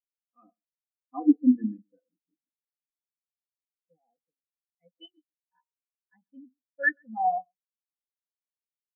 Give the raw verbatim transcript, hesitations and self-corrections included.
Uh, how does somebody make that decision? Yeah, I think, I think, first of all,